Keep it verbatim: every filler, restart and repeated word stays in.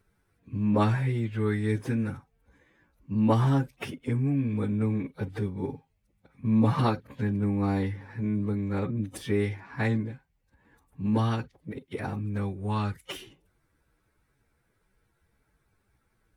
ꯃꯍꯩꯔꯣꯏ ꯑꯗꯨꯅ ꯃꯍꯥꯛꯀꯤ ꯏꯃꯨꯡ ꯃꯅꯨꯡ ꯑꯗꯨꯕꯨ ꯃꯍꯥꯛꯅ ꯅꯨꯡꯉꯥꯏꯍꯟꯕ ꯉꯝꯗ꯭ꯔꯦ ꯍꯥꯏꯅ ꯃꯍꯥꯛꯅ ꯌꯥꯝꯅ ꯋꯥꯈꯤ꯫